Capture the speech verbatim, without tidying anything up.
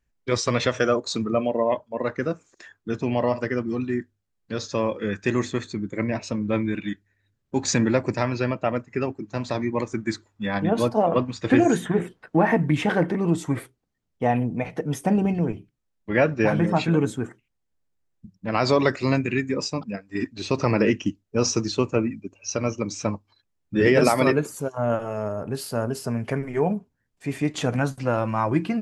يا اسطى انا شافعي ده اقسم بالله مره مره كده لقيته مره واحده كده بيقول لي يا اسطى آه، تايلور سويفت بتغني احسن من لانا ديل ري. اقسم بالله كنت عامل زي ما انت عملت كده وكنت همسح بيه بلاط الديسكو، يعني يا الواد اسطى الواد تيلور مستفز. سويفت، واحد بيشغل تيلور سويفت، يعني محت... مستني منه ايه؟ بجد واحد يعني بيسمع مش تيلور سويفت. يعني عايز اقول لك لانا ديل ري دي اصلا، يعني دي, دي صوتها ملائكي يا اسطى، دي صوتها دي بتحسها نازله من السما. دي هي يا اللي اسطى عملت. لسه لسه لسه من كام يوم في فيتشر نازله مع ويكند.